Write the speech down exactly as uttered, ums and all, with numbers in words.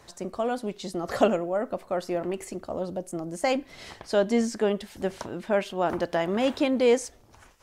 in colors, which is not color work. Of course, you are mixing colors, but it's not the same. So this is going to the f first one that I'm making this.